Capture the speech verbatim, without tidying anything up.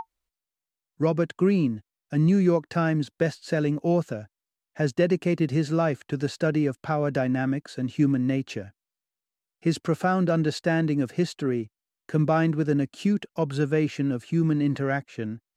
Robert Greene, a New York Times best-selling author, has dedicated his life to the study of power dynamics and human nature. His profound understanding of history, combined with an acute observation of human interaction,